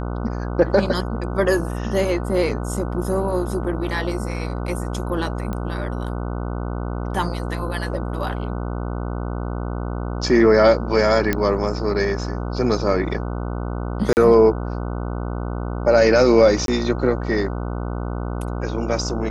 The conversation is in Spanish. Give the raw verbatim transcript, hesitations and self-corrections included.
Y no sé, pero se, se, se puso súper viral ese, ese chocolate, la verdad. También tengo ganas de probarlo. Sí, voy a, voy a averiguar más sobre ese. Yo no sabía. Pero para ir a Dubái, sí, yo creo que es un gasto muy